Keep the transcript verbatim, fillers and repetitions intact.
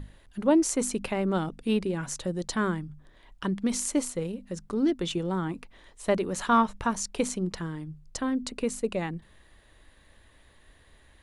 And when Sissy came up, Edie asked her the time, and Miss Sissy, as glib as you like, said it was half past kissing time, time to kiss again.